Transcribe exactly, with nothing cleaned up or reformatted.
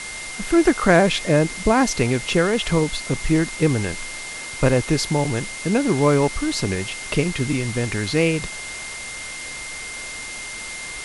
A further crash and blasting of cherished hopes appeared imminent, but at this moment another royal personage came to the inventor's aid.